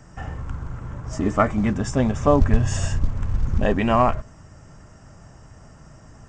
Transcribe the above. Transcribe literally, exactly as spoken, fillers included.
See if I can get this thing to focus. Maybe not.